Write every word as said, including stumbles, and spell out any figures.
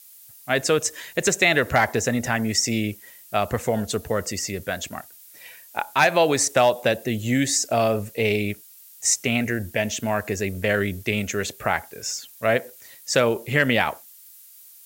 right? So it's it's a standard practice. Anytime you see uh, performance reports, you see a benchmark. I've always felt that the use of a standard benchmark is a very dangerous practice, right? So hear me out.